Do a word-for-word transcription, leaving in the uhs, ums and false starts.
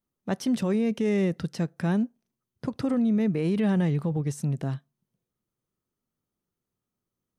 마침 저희에게 도착한 톡토로님의 메일을 하나 읽어보겠습니다.